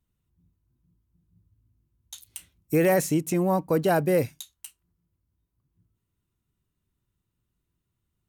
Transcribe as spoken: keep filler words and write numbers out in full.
Ìrẹsì tí wọ́n kọjá bẹ́ẹ̀.